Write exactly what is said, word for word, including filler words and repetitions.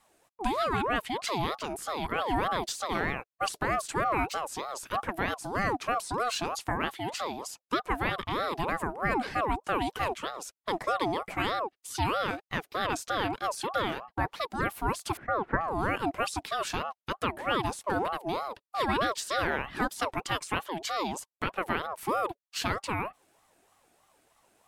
The U N Refugee Agency, or U N H C R, responds to emergencies and provides long-term solutions for refugees. They provide aid in over one hundred thirty countries, including Ukraine, Syria, Afghanistan, and Sudan, where people are forced to flee from war and persecution at their greatest moment of need. U N H C R helps and protects refugees by providing food, shelter,